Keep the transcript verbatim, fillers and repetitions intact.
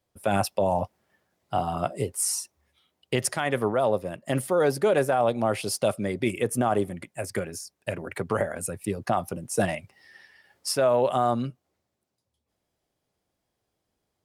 fastball, uh, it's it's kind of irrelevant. And for as good as Alec Marsh's stuff may be, it's not even as good as Edward Cabrera's, I feel confident saying. So, um,